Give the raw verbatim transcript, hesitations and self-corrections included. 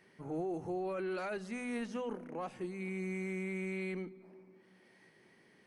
هو هو العزيز الرحيم.